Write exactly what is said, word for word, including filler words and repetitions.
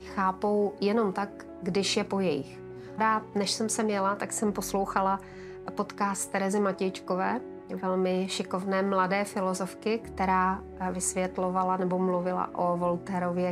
chápou jenom tak, když je po jejich. Rád, než jsem sem jela, tak jsem poslouchala podcast Terezy Matějčkové, velmi šikovné mladé filozofky, která vysvětlovala nebo mluvila o Voltairově